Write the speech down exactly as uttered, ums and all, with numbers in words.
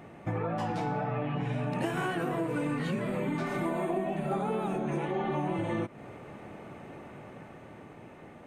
Not over you.